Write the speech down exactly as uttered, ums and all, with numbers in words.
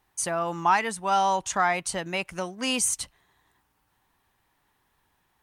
So might as well try to make the least